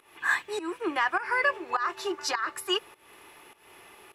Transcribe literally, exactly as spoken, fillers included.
You've never heard of Wacky Jaxie?